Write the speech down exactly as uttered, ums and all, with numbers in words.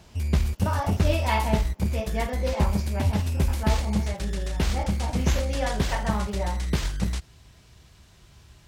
No, actually, I, I okay, the other day I was like, I apply almost every day. That, but recently I cut down a bit.